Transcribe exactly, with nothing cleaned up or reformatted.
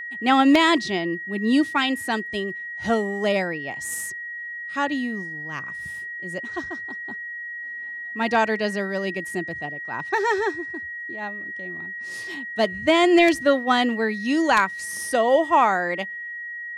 Now imagine when you find something hilarious. How do you laugh? Is it, my daughter does a really good sympathetic laugh. Yeah, okay, Mom. But then there's the one where you laugh so hard